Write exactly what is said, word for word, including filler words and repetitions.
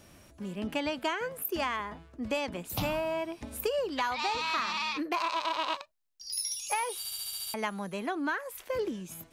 ¡Miren qué elegancia! Debe ser... ¡Sí, la oveja! Es la modelo más feliz.